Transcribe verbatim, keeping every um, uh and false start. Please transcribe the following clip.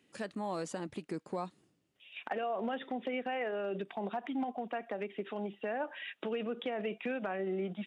Concrètement, ça implique quoi ? Alors moi je conseillerais euh, de prendre rapidement contact avec ces fournisseurs pour évoquer avec eux bah, les